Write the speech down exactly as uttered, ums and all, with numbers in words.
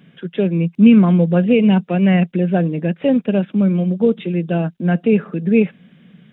v Črni nimamo bazena, pa ne plezalnega centra, smo jim omogočili, da na teh dveh